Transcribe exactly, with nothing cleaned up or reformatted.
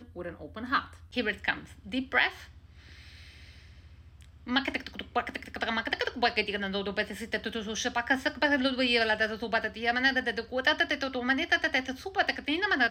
with an open heart. Here it comes. Deep breath.